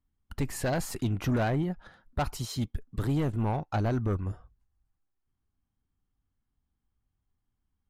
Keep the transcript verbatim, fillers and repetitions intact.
Texas in July participe brièvement à l'album.